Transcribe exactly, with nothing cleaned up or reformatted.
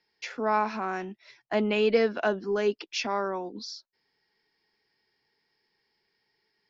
Trahan, a native of Lake Charles.